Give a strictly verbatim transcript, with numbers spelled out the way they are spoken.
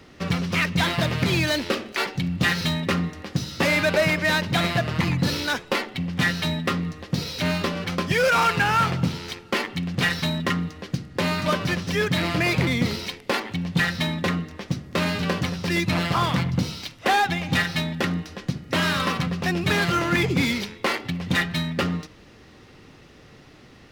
I got the feeling, baby, baby, I got the feeling. You don't know what you do to me. Deep heart, heavy, down in misery.